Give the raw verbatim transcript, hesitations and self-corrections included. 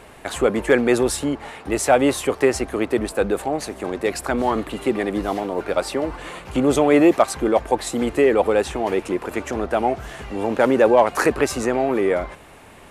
habituel, mais aussi les services sûreté et sécurité du Stade de France qui ont été extrêmement impliqués bien évidemment dans l'opération, qui nous ont aidés parce que leur proximité et leur relation avec les préfectures notamment nous ont permis d'avoir très précisément les